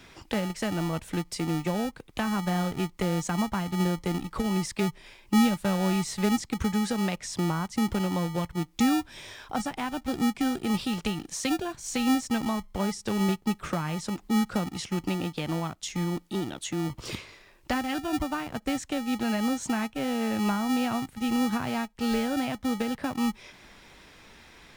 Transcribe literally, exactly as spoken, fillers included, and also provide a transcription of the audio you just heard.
da Alexander måtte flytte til New York. Der har været et øh, samarbejde med den ikoniske niogfyrre-årige svenske producer Max Martin på nummeret What We Do. Og så er der blevet udgivet en hel del singler. Senest nummeret Boys Don't Make Me Cry, som udkom i slutningen af januar tyve enogtyve. Der er et album på vej, og det skal vi blandt andet snakke meget mere om, fordi nu har jeg glæden af at byde velkommen